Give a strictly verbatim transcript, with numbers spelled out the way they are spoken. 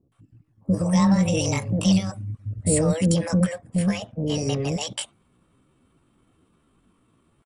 Jugaba de delantero, su último club fue el Emelec.